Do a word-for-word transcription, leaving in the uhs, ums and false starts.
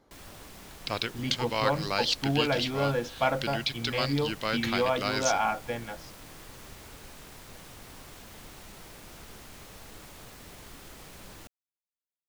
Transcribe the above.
Da der Unterwagen leicht beweglich war, benötigte man hierbei keine Gleise.